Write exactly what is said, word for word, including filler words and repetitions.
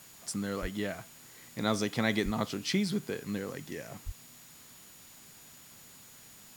And they're like, yeah. And I was like, can I get nacho cheese with it? And they're like, yeah.